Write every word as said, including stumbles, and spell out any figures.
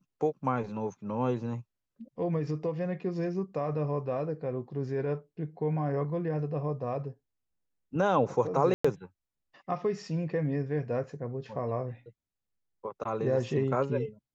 pouco mais novo que nós, né? Ô, mas eu tô vendo aqui os resultados da rodada, cara. O Cruzeiro aplicou a maior goleada da rodada. Não, quatro a zero. Fortaleza. Ah, foi cinco, é mesmo, verdade. Você acabou de falar, velho. Fortaleza Viajei cinco a zero. aqui.